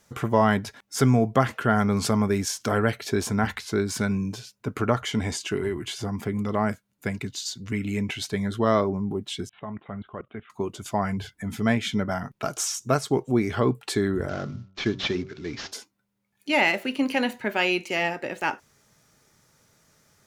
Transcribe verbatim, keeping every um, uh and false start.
provide some more background on some of these directors and actors and the production history, which is something that I think is really interesting as well, and which is sometimes quite difficult to find information about. That's that's what we hope to um, to achieve, at least. Yeah, if we can kind of provide yeah, a bit of that